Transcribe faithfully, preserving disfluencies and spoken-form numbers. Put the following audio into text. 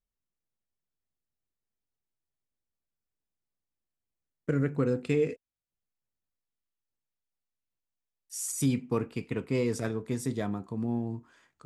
Pero recuerdo que sí, porque creo que es algo que se llama como